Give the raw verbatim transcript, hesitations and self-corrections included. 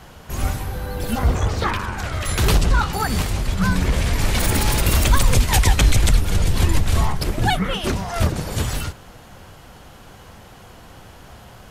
Nice shot. Got one. Oh. Wicked.